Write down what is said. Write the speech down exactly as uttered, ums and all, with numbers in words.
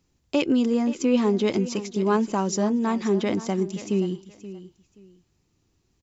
eight million three hundred sixty-one thousand nine hundred seventy-three,